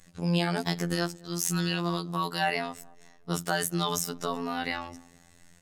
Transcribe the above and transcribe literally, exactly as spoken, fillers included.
промяна, а къде се намираме в България в, в тази нова световна реалност.